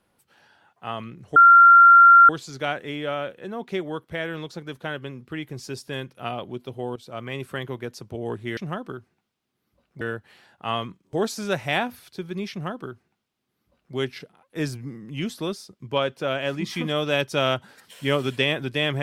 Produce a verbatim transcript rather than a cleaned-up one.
Um, horse has got a uh, an okay work pattern. Looks like they've kind of been pretty consistent uh, with the horse. Uh, Manny Franco gets aboard here. Venetian Harbor, where um, horse is a half to Venetian Harbor, which is useless, but uh, at least you know that uh, you know the dam the dam.